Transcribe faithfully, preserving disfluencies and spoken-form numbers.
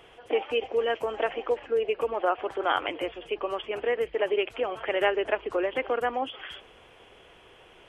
Se circula con tráfico fluido y cómodo, afortunadamente. Eso sí, como siempre, desde la Dirección General de Tráfico les recordamos